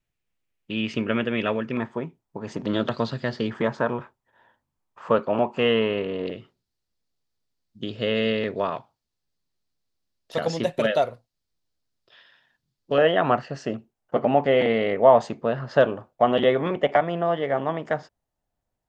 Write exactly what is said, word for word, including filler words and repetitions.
y simplemente me di la vuelta y me fui, porque si tenía otras cosas que hacer y fui a hacerlas. Fue como que dije, wow, o Fue sea, como un sí puede, despertar. puede llamarse así. Fue como que, wow, sí puedes hacerlo. Cuando llegué a mi camino, llegando a mi casa,